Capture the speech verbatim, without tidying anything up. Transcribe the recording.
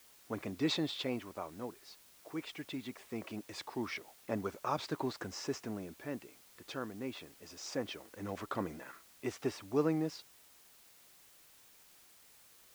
When conditions change without notice, quick strategic thinking is crucial, and with obstacles consistently impending, determination is essential in overcoming them. It's this willingness